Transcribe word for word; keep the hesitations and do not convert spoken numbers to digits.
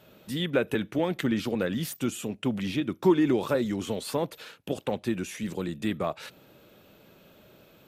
À tel point que les journalistes sont obligés de coller l'oreille aux enceintes pour tenter de suivre les débats.